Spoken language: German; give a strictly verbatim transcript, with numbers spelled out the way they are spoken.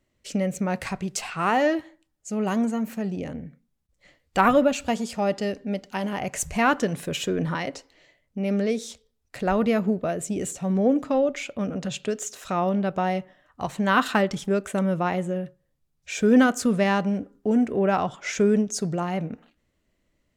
ich nenne es mal Kapital, so langsam verlieren? Darüber spreche ich heute mit einer Expertin für Schönheit, nämlich Claudia Huber. Sie ist Hormoncoach und unterstützt Frauen dabei, auf nachhaltig wirksame Weise schöner zu werden und oder auch schön zu bleiben.